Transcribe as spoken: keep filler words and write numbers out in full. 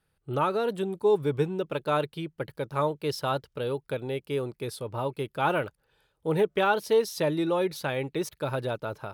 नागार्जुन को विभिन्न प्रकार की पटकथाओं के साथ प्रयोग करने के उनके स्वभाव के कारण उन्हें प्यार से 'सेल्युलॉइड साइंटिस्ट' कहा जाता था।